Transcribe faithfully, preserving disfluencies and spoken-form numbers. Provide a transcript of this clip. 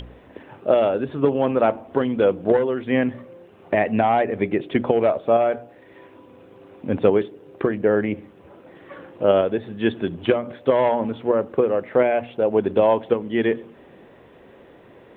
Uh, this is the one that I bring the broilers in at night if it gets too cold outside, and so it's pretty dirty. Uh, this is just a junk stall, and this is where I put our trash. That way the dogs don't get it.